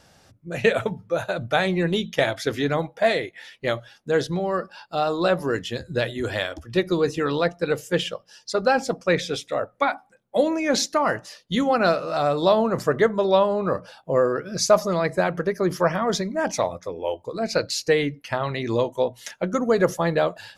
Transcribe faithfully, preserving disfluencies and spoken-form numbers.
you know, bang your kneecaps if you don't pay. You know, there's more uh, leverage that you have, particularly with your elected official. So that's a place to start, but only a start. You want a, a loan, or forgive them a loan, or or something like that, particularly for housing. That's all at the local. That's at state, county, local. A good way to find out